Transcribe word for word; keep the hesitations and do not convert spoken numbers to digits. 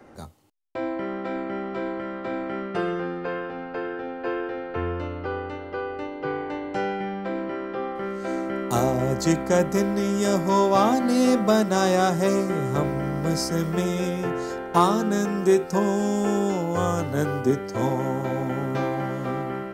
आज का दिन यहोवा ने बनाया है, हम उसमें आनंदित हों, आनंदित हों।